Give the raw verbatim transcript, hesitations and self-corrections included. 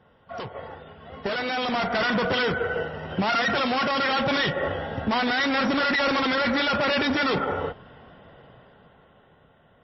తెలంగాణలో మా కరెంటు వస్తలేదు, మా రైతుల మోటార్లు కాలుతున్నాయి. మా నాయన నరసింహారెడ్డి గారు మన మెదక్ జిల్లా పర్యటించారు.